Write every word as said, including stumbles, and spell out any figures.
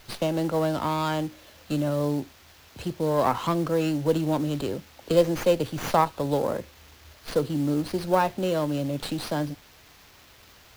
famine going on, you know, people are hungry, what do you want me to do? It doesn't say that he sought the Lord. So he moves his wife Naomi and their two sons